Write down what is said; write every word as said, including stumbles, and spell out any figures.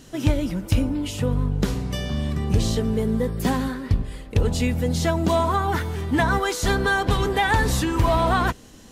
我也有听说你身边的他有几分像我，那为什么不能是我？